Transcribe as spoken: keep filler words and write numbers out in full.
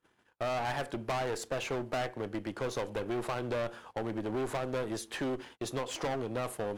Uh, I have to buy a special bag maybe because of the viewfinder, or maybe the viewfinder is too is not strong enough for